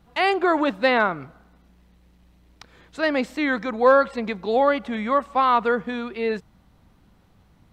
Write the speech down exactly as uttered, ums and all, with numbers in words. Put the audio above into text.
anger with them, so they may see your good works and give glory to your Father who is